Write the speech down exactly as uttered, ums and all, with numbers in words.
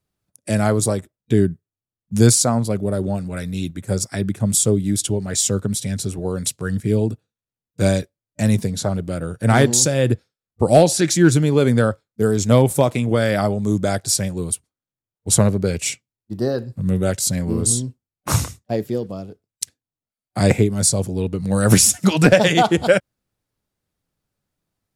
And I was like, dude, this sounds like what I want, what I need, because I'd become so used to what my circumstances were in Springfield that anything sounded better. And mm-hmm. I had said for all six years of me living there, there is no fucking way I will move back to Saint Louis. Well, son of a bitch. You did. I moved back to Saint Louis. Mm-hmm. How you feel about it? I hate myself a little bit more every single day.